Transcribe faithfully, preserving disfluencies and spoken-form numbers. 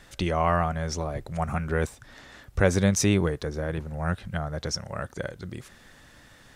F D R on his like one hundredth presidency. Wait, does that even work? No, that doesn't work. That'd be